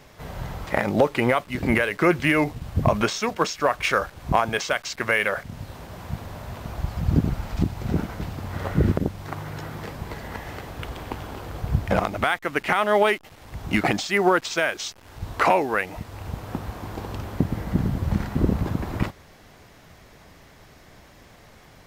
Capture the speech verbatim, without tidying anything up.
And looking up, you can get a good view of the superstructure on this excavator. And on the back of the counterweight, you can see where it says Co-Ring.